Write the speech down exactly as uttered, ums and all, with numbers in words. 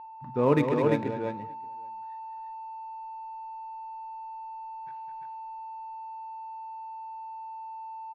Dolor y que te daña.